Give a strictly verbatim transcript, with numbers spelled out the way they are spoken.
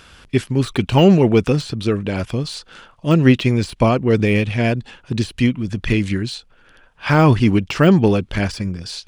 "If Mousqueton were with us," observed Athos, on reaching the spot where they had had a dispute with the paviers, "how he would tremble at passing this!